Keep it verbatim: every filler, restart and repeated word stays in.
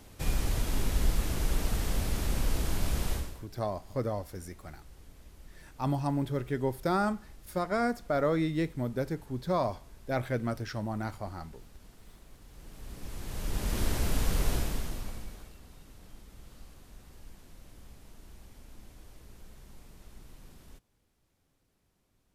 کوتاه خداحافظی کنم. اما همونطور که گفتم فقط برای یک مدت کوتاه در خدمت شما نخواهم بود.